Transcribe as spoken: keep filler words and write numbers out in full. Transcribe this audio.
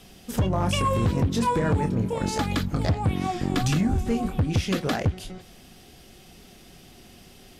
philosophy, and just bear with me for a second, okay? Do you think we should, like,